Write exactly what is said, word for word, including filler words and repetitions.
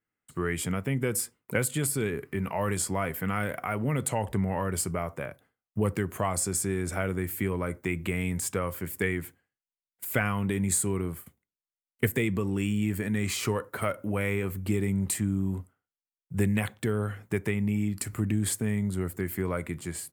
inspiration. I think that's that's just a, an artist's life. And I, I want to talk to more artists about that, what their process is, how do they feel like they gain stuff, if they've found any sort of, if they believe in a shortcut way of getting to the nectar that they need to produce things, or if they feel like it just